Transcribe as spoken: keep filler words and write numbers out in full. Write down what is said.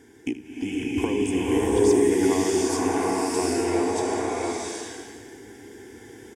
the pros and advantages of the cons and cons and